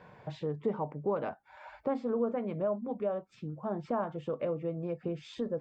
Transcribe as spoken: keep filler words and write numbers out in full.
是最好不过的。但是如果在你没有目标的情况下，就是哎，我觉得你也可以试着